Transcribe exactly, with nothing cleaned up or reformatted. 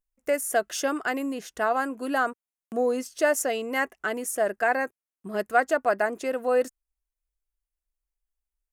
ते सक्षम आनी निश्ठावान गुलाम मुईझच्या सैन्यांत आनी सरकारांत म्हत्वाच्या पदांचेर वयर